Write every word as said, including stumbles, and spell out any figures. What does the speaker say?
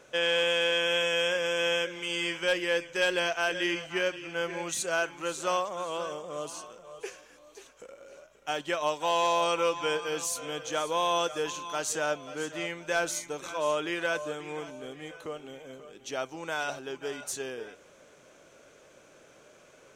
میوه دل علی ابن موسی رضاست. اگه آقا رو به اسم جوادش قسم بدیم دست خالی ردمون نمی کنه. جوون اهل بیته.